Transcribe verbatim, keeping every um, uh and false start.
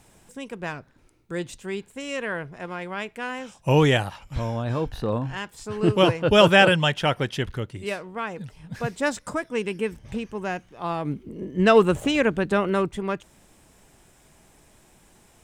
Think about Bridge Street Theater. Am I right, guys? Oh, yeah. Oh, I hope so. Absolutely. well, well, that and my chocolate chip cookies. Yeah, right. But just quickly to give people that um, know the theater but don't know too much.